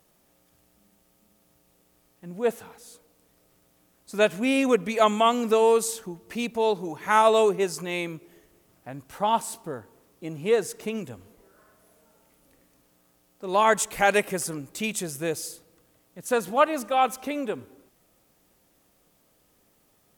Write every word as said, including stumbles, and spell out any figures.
and with us, so that we would be among those who people who hallow his name and prosper in his kingdom. The large catechism teaches this. It says, what is God's kingdom?